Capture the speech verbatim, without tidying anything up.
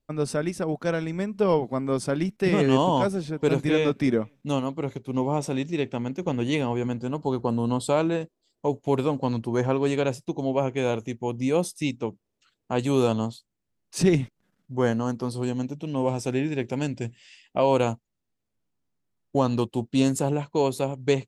Cuando salís a buscar alimento, cuando saliste No, de tu no, casa ya pero están es tirando que, tiro. no, no, pero es que tú no vas a salir directamente cuando llegan, obviamente no, porque cuando uno sale, o perdón, cuando tú ves algo llegar así, ¿tú cómo vas a quedar? Tipo, Diosito, ayúdanos. Sí, Bueno, entonces obviamente tú no vas a salir directamente. Ahora, cuando tú piensas las cosas, ves